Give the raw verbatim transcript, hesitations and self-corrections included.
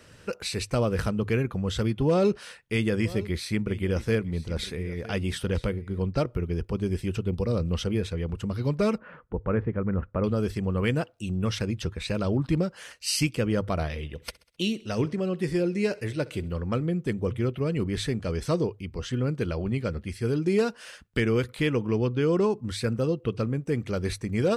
se estaba dejando querer como es habitual. Ella dice que siempre quiere hacer mientras eh, haya historias para que contar, pero que después de dieciocho temporadas no sabía si había mucho más que contar. Pues parece que al menos para una decimonovena, y no se ha dicho que sea la última, sí que había para ello. Y la última noticia del día es la que normalmente en cualquier otro año hubiese encabezado, y posiblemente la única noticia del día, pero es que los Globos de Oro se han dado totalmente en clandestinidad.